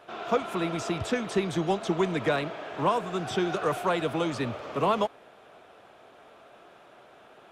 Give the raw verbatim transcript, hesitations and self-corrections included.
Hopefully we see two teams who want to win the game, rather than two that are afraid of losing. But I'm